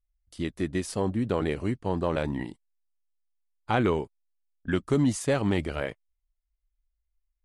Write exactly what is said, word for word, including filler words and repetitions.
qui était descendu dans les rues pendant la nuit. Allô? Le commissaire Maigret.